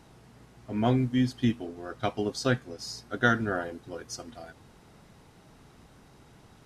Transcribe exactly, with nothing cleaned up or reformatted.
Among these people were a couple of cyclists, a gardener I employed some time.